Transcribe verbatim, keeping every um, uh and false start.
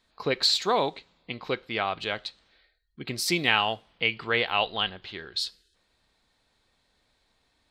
click stroke and click the object, we can see now a gray outline appears.